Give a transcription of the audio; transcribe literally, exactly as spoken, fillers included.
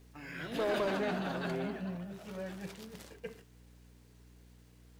Mamanya.